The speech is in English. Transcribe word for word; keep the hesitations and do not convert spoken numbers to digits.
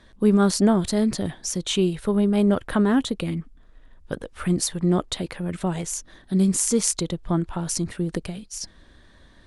"We must not enter," said she, "for we may not come out again." But the prince would not take her advice, and insisted upon passing through the gates.